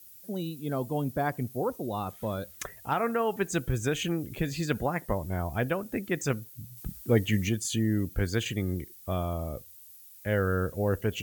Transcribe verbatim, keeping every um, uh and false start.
you know, going back and forth a lot, but I don't know if it's a position because he's a black belt now. I don't think it's a like jiu-jitsu positioning uh, error, or if it's